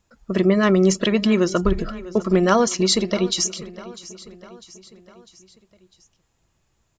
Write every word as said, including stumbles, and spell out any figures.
временами несправедливо забытых, упоминалось лишь риторически.